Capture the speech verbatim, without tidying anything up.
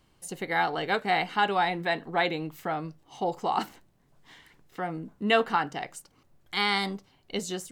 to figure out, like, okay, how do I invent writing from whole cloth, from no context? And is just